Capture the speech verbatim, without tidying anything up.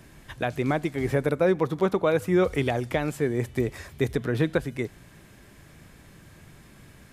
la temática que se ha tratado y por supuesto cuál ha sido el alcance de este, de este proyecto. Así que